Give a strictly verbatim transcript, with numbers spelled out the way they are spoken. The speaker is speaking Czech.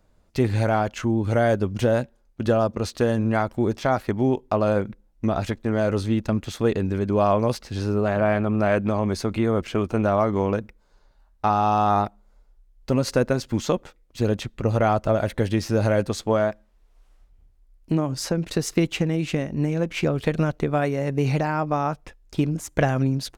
těch hráčů hraje dobře, udělá prostě nějakou i třeba chybu, ale má, řekněme, rozvíjí tam tu svoji individuálnost, že se to nehraje jenom na jednoho vysokýho vepředu, ten dává góly. A tohle je ten způsob, že radši prohrát, ale až každý si zahraje to svoje. No, jsem přesvědčený, že nejlepší alternativa je vyhrávat tím správným způsobem.